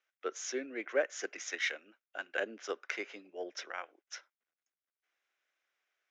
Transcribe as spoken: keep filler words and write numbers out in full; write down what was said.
but soon regrets the decision and ends up kicking Walter out.